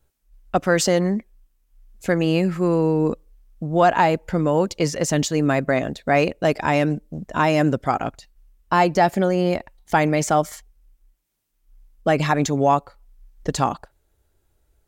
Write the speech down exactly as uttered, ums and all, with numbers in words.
a person for me who what I promote is essentially my brand, right? Like I am, I am the product. I definitely find myself like having to walk the talk.